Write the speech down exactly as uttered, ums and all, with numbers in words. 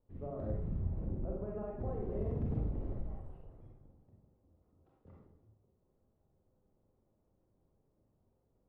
Sorry. That's my nice play, man.